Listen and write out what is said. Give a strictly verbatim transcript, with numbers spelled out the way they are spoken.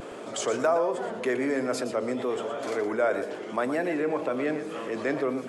soldados que viven en asentamientos irregulares. Mañana iremos también dentro